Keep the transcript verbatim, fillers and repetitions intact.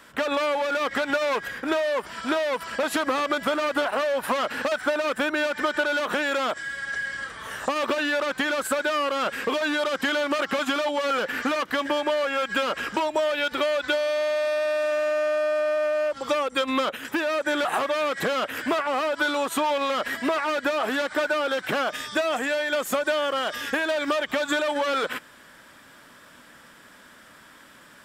قال لا ولكن نوف نوف نوف شبهها من ثلاث حروف الثلاثمائة متر الأخيرة غيرت الى الصدارة، غيرت الى المركز الاول، لكن بومايد بومايد غادم غادم في هذه اللحظات مع هذا الوصول مع داهية كذلك، داهية الى الصدارة الى المركز الاول.